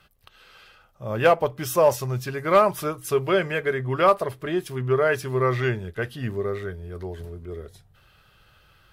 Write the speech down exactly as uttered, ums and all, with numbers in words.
Я подписался на Telegram, ЦБ, мегарегулятор, впредь выбирайте выражения. Какие выражения я должен выбирать?